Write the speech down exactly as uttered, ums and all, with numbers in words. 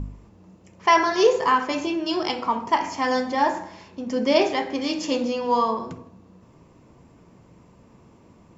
families are facing new and complex challenges in today's rapidly changing world